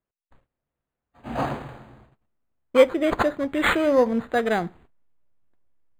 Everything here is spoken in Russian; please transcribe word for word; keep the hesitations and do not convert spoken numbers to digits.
Я тебе сейчас напишу его в Инстаграм.